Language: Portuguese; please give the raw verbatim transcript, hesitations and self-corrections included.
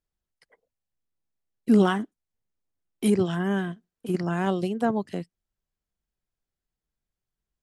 E lá, e lá, e lá, além da moqueca.